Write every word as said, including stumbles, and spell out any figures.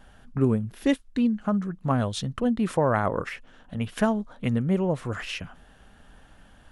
grew him fifteen hundred miles in twenty-four hours, and he fell in the middle of Russia.